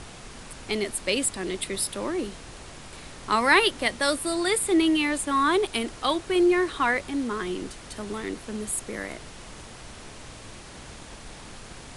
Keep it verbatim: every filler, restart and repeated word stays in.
and it's based on a true story. All right, get those little listening ears on and open your heart and mind to learn from the Spirit.